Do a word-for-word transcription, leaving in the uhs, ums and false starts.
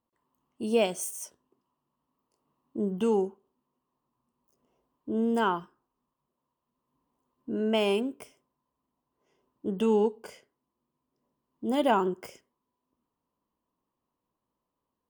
Yes. Du. Na. Մենք դուք նրանք